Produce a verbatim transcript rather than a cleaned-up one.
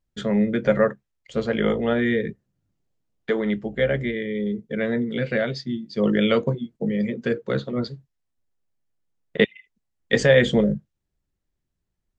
son de terror. O sea, salió una de, de Winnie Pooh que era que eran animales reales y se volvían locos y comían gente después o algo así. Eh, esa es una.